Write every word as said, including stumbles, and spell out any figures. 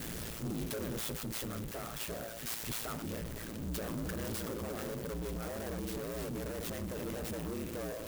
unito nella sua funzionalità, cioè è più stabile. C'è un capisco qual è il problema. Ora dicevo, di recente l'ho seguito